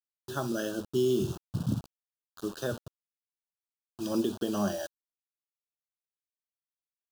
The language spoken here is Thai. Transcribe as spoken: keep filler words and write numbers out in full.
ทำอะไรครับพี่ก็แค่นอนดึกไปหน่อยอ่ะ